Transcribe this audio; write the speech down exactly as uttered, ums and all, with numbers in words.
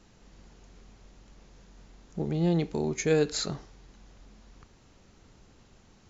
у меня не получается